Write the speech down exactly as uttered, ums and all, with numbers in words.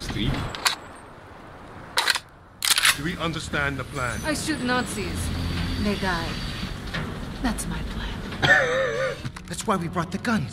Steve? Do we understand the plan? I shoot Nazis. They die. That's my plan. That's why we brought the guns.